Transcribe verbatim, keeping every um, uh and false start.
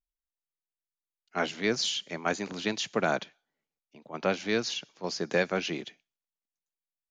Às vezes é mais inteligente esperar, enquanto às vezes você deve agir.